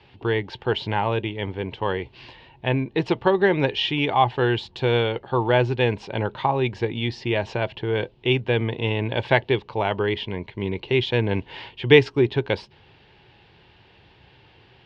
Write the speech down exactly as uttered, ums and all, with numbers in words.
Briggs Personality Inventory. And it's a program that she offers to her residents and her colleagues at U C S F to aid them in effective collaboration and communication. And she basically took us